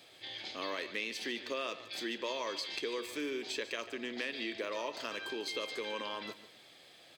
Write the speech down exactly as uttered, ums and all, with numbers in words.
All right, Main Street Pub, three bars, killer food. Check out their new menu. Got all kind of cool stuff going on.